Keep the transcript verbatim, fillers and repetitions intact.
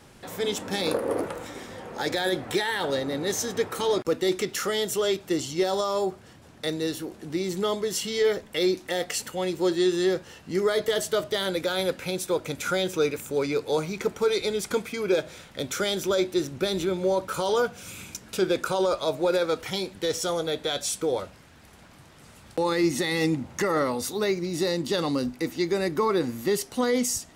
Finished paint. I got a gallon, and this is the color, but they could translate this yellow and there's these numbers here, eight X twenty-four zero zero. You write that stuff down, the guy in the paint store can translate it for you, or he could put it in his computer and translate this Benjamin Moore color to the color of whatever paint they're selling at that store. Boys and girls, ladies and gentlemen, if you're gonna go to this place,